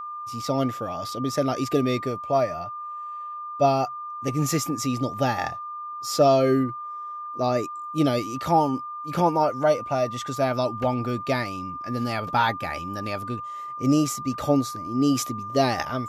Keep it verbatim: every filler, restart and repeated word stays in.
he signed for us. I've been saying like he's going to be a good player, but the consistency is not there. So, like, you know, you can't you can't like rate a player just because they have like one good game and then they have a bad game, then they have a good. It needs to be constant. It needs to be there. And